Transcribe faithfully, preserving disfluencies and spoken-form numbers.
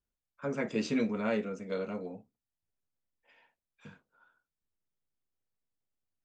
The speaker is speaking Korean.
항상 계시는구나, 이런 생각을 하고.